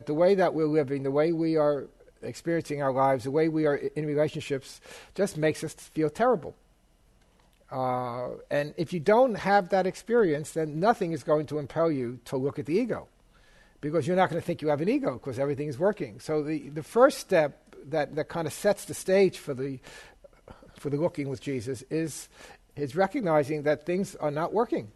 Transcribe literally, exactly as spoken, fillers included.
The way that we're living, the way we are experiencing our lives, the way we are in relationships, just makes us feel terrible. Uh, and if you don't have that experience, then nothing is going to impel you to look at the ego, because you're not going to think you have an ego because everything is working. So the, the first step that, that kind of sets the stage for the for the looking with Jesus is is recognizing that things are not working.